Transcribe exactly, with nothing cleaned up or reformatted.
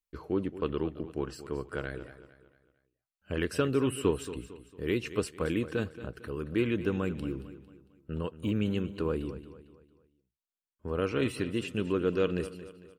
приходе под руку польского короля. Александр Усовский. Речь Посполита от колыбели до могилы, но именем Твоим. Выражаю сердечную благодарность